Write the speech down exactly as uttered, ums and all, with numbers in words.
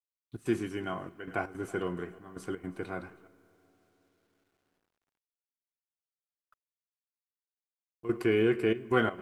Sí, sí, sí, no, ventajas de ser hombre, no me sale gente rara. Ok, ok, bueno,